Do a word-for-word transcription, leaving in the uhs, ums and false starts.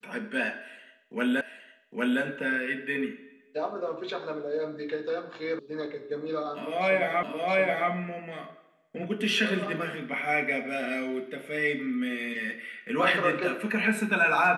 تحبها ولا ولا انت ايه الدنيا؟ يا عم ده مفيش احلى من الايام دي، كانت ايام خير، الدنيا كانت جميله. اه يا عم اه يا عم ما وما كنتش شاغل دماغك بحاجه بقى، وانت فاهم. آه، الواحد انت فاكر حصه الالعاب